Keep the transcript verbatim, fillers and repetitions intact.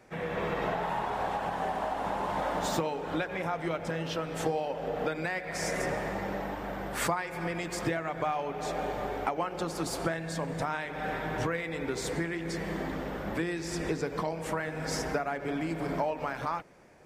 So let me have your attention for the next five minutes thereabout. I want us to spend some time praying in the Spirit. This is a conference that I believe with all my heart